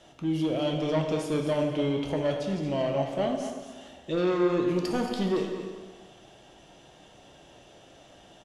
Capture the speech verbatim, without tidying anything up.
plusieurs, des antécédents de traumatisme à l'enfance. Et je trouve qu'il est